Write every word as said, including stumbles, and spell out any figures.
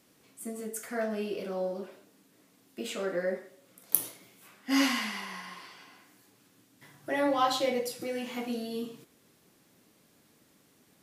Since it's curly, it'll be shorter. When I wash it, it's really heavy.